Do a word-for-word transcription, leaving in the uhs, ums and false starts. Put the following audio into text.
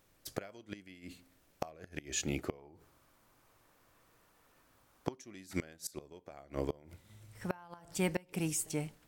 spravodlivých, ale hriešníkov. Počuli sme slovo Pánovo. Chvála Tebe, Kriste.